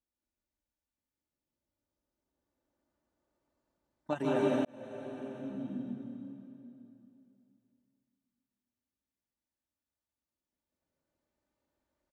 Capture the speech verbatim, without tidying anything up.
Varian.